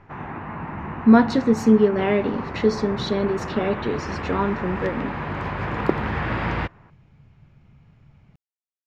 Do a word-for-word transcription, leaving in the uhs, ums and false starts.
Much of the singularity of Tristram Shandy's characters is drawn from Burton.